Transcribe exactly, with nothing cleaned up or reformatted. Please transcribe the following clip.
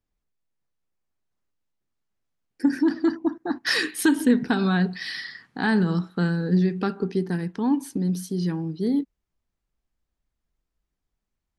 Ça, c'est pas mal. Alors, euh, je vais pas copier ta réponse, même si j'ai envie.